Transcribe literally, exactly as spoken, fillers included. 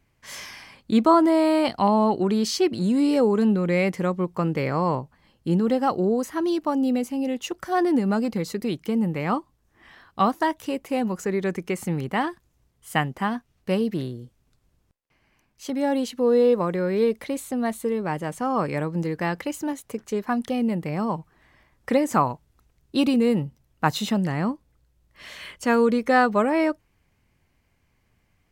이번에 어, 우리 십이 위에 오른 노래 들어볼 건데요. 이 노래가 오오삼이 번님의 생일을 축하하는 음악이 될 수도 있겠는데요. 어사 키트의 목소리로 듣겠습니다. 산타 베이비. 십이월 이십오일 월요일 크리스마스를 맞아서 여러분들과 크리스마스 특집 함께 했는데요. 그래서 일 위는 맞추셨나요? 자, 우리가 머라이어